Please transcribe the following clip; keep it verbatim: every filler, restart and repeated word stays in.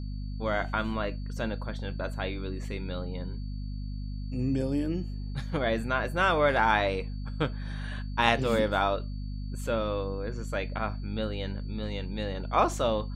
where I'm like starting to question if that's how you really say million. Million? Right. It's not. It's not a word I I have to worry about. So it's just like a oh, million, million, million. Also,